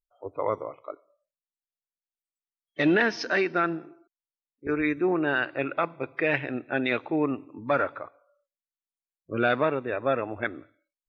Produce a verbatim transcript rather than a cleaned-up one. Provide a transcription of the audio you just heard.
وتواضع القلب. الناس أيضا يريدون الأب الكاهن أن يكون بركة، والعبارة دي عبارة مهمة.